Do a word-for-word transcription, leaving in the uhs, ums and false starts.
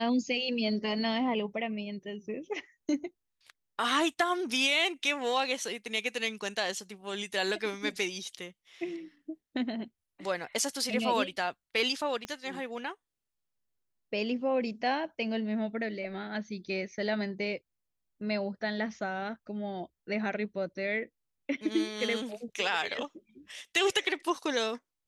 un seguimiento no es algo para mí, entonces. Ay, también, qué boba que soy. Tenía que tener en cuenta eso, tipo, literal, lo que me pediste. Bueno, esa es tu serie Bueno, y favorita. ¿Peli favorita? ¿Tienes sí, alguna? peli favorita, tengo el mismo problema, así que solamente me gustan las sagas como de Harry Potter, Mm, Crepúsculo y claro. así. ¿Te gusta Crepúsculo?